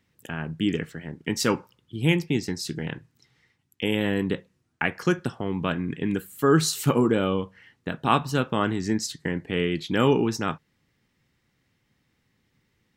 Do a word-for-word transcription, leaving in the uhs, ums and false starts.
uh, be there for him. And so he hands me his Instagram, and I click the home button, and the first photo that pops up on his Instagram page, no, it was not